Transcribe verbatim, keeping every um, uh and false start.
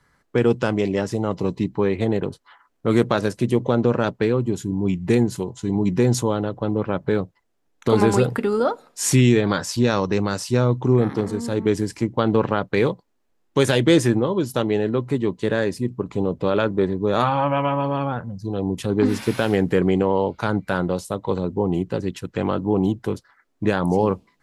pero también le hacen a otro tipo de géneros. Lo que pasa es que yo cuando rapeo, yo soy muy denso, soy muy denso, Ana, cuando rapeo. Como Entonces, muy eh, crudo. sí, demasiado, demasiado crudo. Entonces hay Ah, veces que cuando rapeo, pues hay veces, ¿no? Pues también es lo que yo quiera decir, porque no todas las veces voy, ah, va, va, va, va, va", no, sino hay muchas veces que también termino cantando hasta cosas bonitas, he hecho temas bonitos de sí. amor.